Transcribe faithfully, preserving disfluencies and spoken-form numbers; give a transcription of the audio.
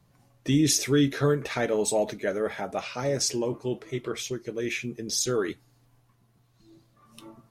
These three current titles altogether have the highest local paper circulation in Surrey.